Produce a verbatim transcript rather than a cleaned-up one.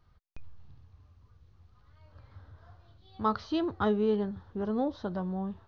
максим аверин вернулся домой